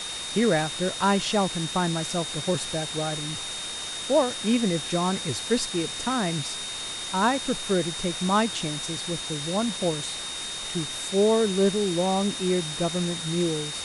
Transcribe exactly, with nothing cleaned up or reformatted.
Hereafter I shall confine myself to horseback riding, for even if John is frisky at times, I prefer to take my chances with the one horse to four little long-eared government mules.